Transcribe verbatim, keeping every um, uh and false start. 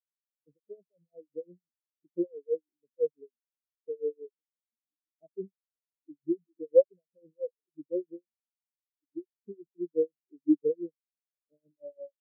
It's the first time I was going to play was in the first league. So I think it's good because working on playing well, if you go there, you get two or three goals, it'd be brilliant. And uh,